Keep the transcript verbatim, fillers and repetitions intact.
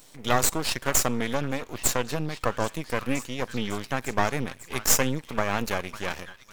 Glasgow शिखर सम्मेलन में उत्सर्जन में कटौती करने की अपनी योजना के बारे में एक संयुक्त बयान जारी किया है।